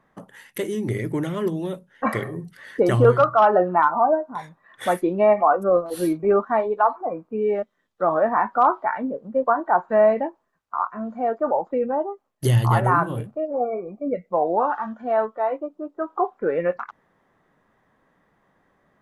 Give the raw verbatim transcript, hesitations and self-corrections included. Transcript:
cái ý nghĩa của nó luôn á, kiểu Chị chưa trời. có coi lần nào hết á Thành, mà chị nghe mọi người review hay lắm này kia, rồi hả có cả những cái quán cà phê đó, họ ăn theo cái bộ phim đấy đó, Dạ họ dạ đúng làm rồi. những cái những cái dịch vụ á, ăn theo cái cái cái, cái cốt truyện rồi